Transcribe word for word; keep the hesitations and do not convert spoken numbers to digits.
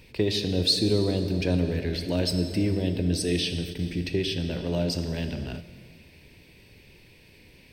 The application of pseudo-random generators lies in the de-randomization of computation that relies on randomness.